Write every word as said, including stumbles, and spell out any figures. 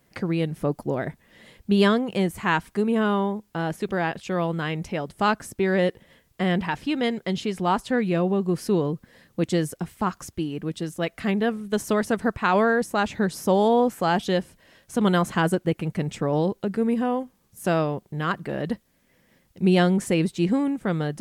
Korean folklore. Myung is half Gumiho, a supernatural nine-tailed fox spirit, and half human, and she's lost her Yeowogusul, which is a fox bead, which is like kind of the source of her power slash her soul slash if someone else has it, they can control a Gumiho. So not good. Myung saves Jihoon from a